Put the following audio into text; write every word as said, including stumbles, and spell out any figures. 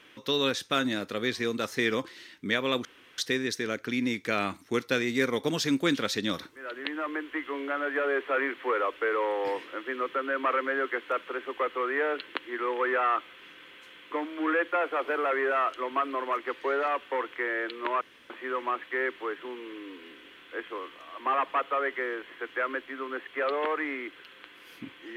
toda España a través de Onda Cero. Me habla usted desde la clínica Puerta de Hierro. ¿Cómo se encuentra, señor? Mira, divinamente y con ganas ya de salir fuera, pero, en fin, no tendré más remedio que estar tres o cuatro días y luego ya con muletas hacer la vida lo más normal que pueda, porque no ha sido más que, pues, un... eso, mala pata de que se te ha metido un esquiador y... y